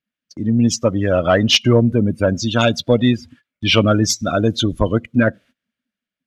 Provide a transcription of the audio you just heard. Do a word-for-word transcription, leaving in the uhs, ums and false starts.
Innenminister, wie er reinstürmte mit seinen Sicherheitsbodies, die Journalisten alle zu Verrückten